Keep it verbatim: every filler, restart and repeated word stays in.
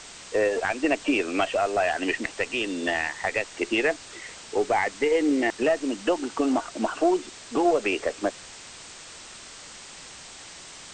عندنا كتير ما شاء الله، يعني مش محتاجين حاجات كتيرة. وبعدين لازم الدوج يكون محفوظ جوه بيتك.